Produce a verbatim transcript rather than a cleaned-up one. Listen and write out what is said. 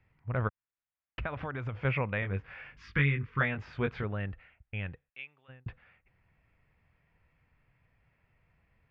whatever California's official name is, Spain, France, Switzerland, and England.